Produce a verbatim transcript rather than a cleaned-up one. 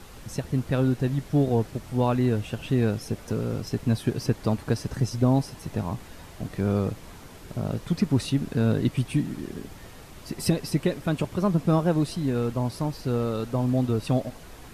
certaines périodes de ta vie pour, pour pouvoir aller chercher cette, cette, cette, en tout cas cette résidence, et cetera. Donc euh, euh, tout est possible. Euh, et puis tu, c'est, c'est, c'est, enfin, tu représentes un peu un rêve aussi euh, dans le sens, euh, dans le monde. Si on,